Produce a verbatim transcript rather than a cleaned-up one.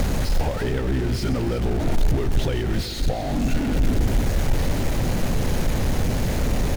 are areas in a level where players spawn.